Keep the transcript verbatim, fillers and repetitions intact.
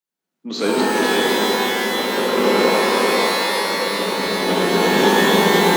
Não sei.